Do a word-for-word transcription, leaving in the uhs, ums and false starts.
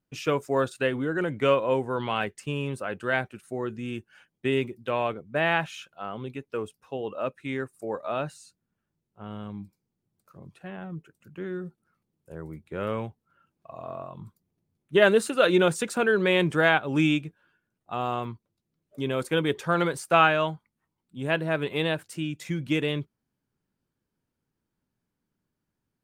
show for us today. We are going to go over my teams I drafted for the Big Dog Bash. Uh, let me get those pulled up here for us. Um, Chrome tab. There we go. Um, yeah, and this is a you know six hundred man draft league. Um, you know it's going to be a tournament style. You had to have an N F T to get in.